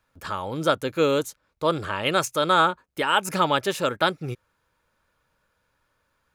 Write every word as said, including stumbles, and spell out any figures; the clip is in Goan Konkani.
धांवन जातकच तो न्हायनासतना त्याच घामाच्या शर्टांत न्हि